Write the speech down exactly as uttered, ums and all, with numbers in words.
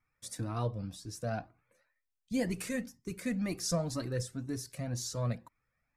two albums is that, yeah, they could they could make songs like this with this kind of sonic